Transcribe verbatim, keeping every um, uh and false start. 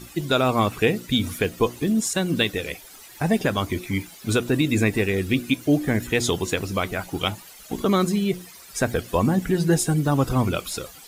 dollars en frais, puis vous ne faites pas une scène d'intérêt. Avec la Banque Q, vous obtenez des intérêts élevés et aucun frais sur vos services bancaires courants. Autrement dit, ça fait pas mal plus de scènes dans votre enveloppe, ça.